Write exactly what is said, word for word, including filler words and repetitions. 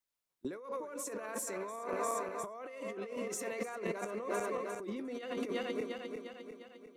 Léopold Sédar Senghor hoorejo leydi Sénégal gadano ko yimɓe